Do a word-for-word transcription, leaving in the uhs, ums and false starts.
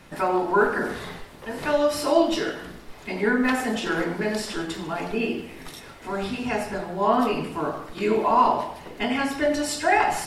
a fellow worker, and a fellow soldier, and your messenger and minister to my need. For he has been longing for you all, and has been distressed